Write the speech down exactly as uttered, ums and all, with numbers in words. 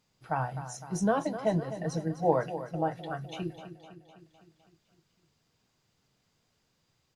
prize is not intended as a reward for lifetime cheating.